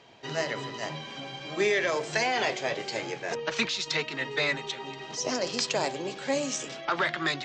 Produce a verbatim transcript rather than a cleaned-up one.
Letter from that weirdo fan I tried to tell you about. I think she's taking advantage of you. Sally, he's driving me crazy. I recommend you.